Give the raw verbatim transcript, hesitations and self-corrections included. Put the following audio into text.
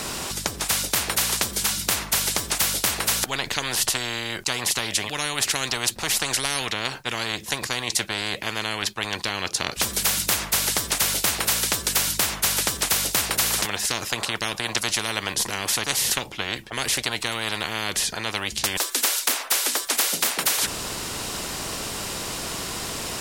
When it comes to game staging, what I always try and do is push things louder than I think they need to be, and then I always bring them down a touch. I'm going to start thinking about the individual elements now. So this top loop, I'm actually going to go in and add another E Q.